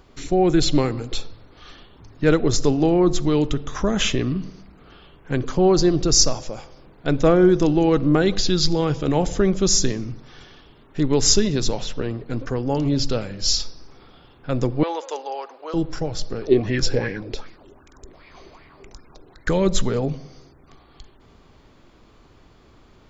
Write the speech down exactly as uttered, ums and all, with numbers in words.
for this moment. Yet it was the Lord's will to crush him and cause him to suffer. And though the Lord makes his life an offering for sin, he will see his offspring and prolong his days. And the will of the Lord will prosper in his hand. God's will